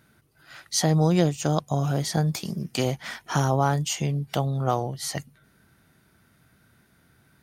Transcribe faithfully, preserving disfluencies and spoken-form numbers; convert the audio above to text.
細妹約左我去新田嘅下灣村東路食